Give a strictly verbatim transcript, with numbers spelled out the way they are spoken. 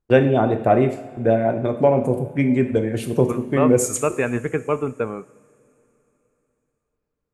غنية عن التعريف، ده يعني احنا طلعنا متفوقين جدا، يعني مش متفوقين بالظبط بس. بالظبط، يعني فكره برضو انت